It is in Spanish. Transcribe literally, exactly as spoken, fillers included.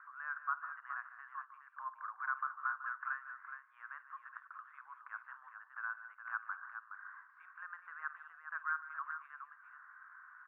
Learn vas a tener acceso anticipo a programas masterclass y eventos exclusivos que hacemos detrás de cámara. Simplemente ve a mi Instagram, si no me sigues, no me sigues.